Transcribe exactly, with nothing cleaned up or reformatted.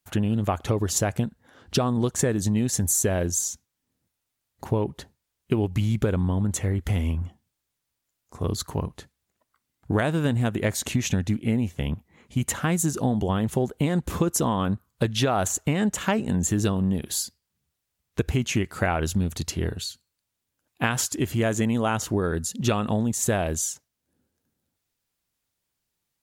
afternoon of October second, John looks at his noose and says, quote, "It will be but a momentary pang." Close quote. Rather than have the executioner do anything, he ties his own blindfold and puts on, adjusts, and tightens his own noose. The Patriot crowd is moved to tears. Asked if he has any last words, John only says,